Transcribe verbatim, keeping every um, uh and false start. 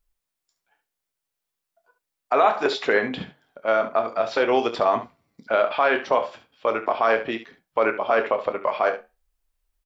I like this trend. Um, I, I say it all the time. Uh, higher trough followed by higher peak, followed by higher trough, followed by higher